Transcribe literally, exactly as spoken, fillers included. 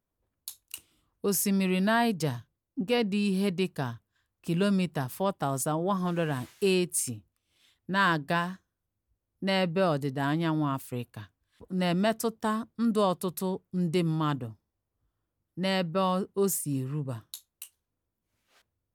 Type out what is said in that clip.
Osimiri Niger, nke dị ihe dịka kilomita four thousand one hundred eighty na-aga n'ebe ọdịda anyanwụ Afrịka, na-emetụta ndụ ọtụtụ ndị mmadụ n'ebe o si eruba.